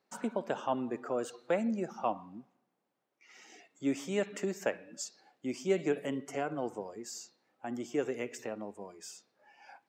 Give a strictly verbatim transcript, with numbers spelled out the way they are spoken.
ask people to hum because when you hum, you hear two things. You hear your internal voice and you hear the external voice.